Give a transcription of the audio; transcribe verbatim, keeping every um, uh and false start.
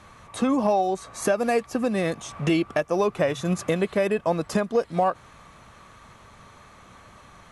Two holes seven eighths of an inch deep at the locations indicated on the template marked